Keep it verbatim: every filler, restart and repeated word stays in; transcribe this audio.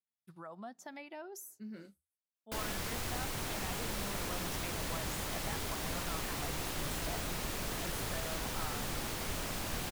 Roma tomatoes mm-hmm. for your stuff, and I didn't know what Roma tomato was at that point. I don't know how I just missed it. And so, um,